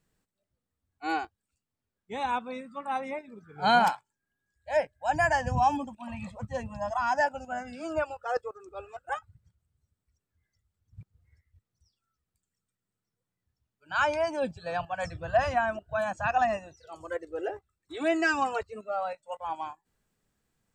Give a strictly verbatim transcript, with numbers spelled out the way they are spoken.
ஏய் அப்ப இது சொல்ற அதை ஏறி கொடுத்துரு. ஏய் வண்ணாடா இது வாமுட்டு பொண்ணுக்கு சொத்து வைக்க கேக்குறான். அதே கொடுக்க நீங்க மோ கால சொல்றீங்க கால் மாட்டா. நான் ஏறி வச்சில என் பொண்டாட்டி பேர்ல என் சகலம் ஏறி வச்சிருக்கான் பொண்டாட்டி பேர்ல. இவன் என்ன வச்சின்னு சொல்றாமா?